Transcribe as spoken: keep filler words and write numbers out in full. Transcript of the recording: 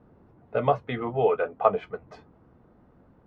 There must be reward and punishment.